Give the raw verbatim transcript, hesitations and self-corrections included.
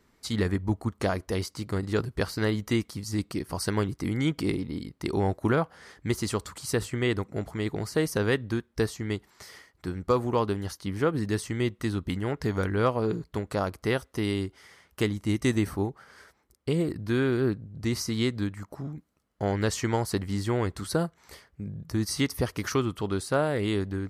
s'il avait beaucoup de caractéristiques, on va dire, de personnalité qui faisaient que forcément il était unique et il était haut en couleur, mais c'est surtout qu'il s'assumait. Donc mon premier conseil, ça va être de t'assumer, de ne pas vouloir devenir Steve Jobs et d'assumer tes opinions, tes valeurs, ton caractère, tes qualités, tes défauts, et de d'essayer de du coup, en assumant cette vision et tout ça, d'essayer de faire quelque chose autour de ça et de